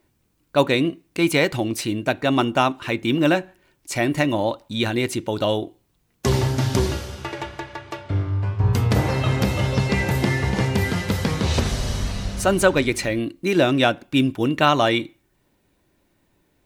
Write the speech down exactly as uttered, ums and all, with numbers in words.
究竟記者同錢特嘅問答係點嘅呢？請聽我以下呢一節報道。新州嘅疫情呢兩日變本加厲。